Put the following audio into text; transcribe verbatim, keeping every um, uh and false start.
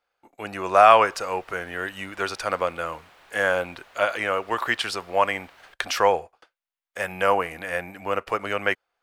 when you allow it to open, you're you there's a ton of unknown, and uh, you know we're creatures of wanting control and knowing, and we want to put we want to make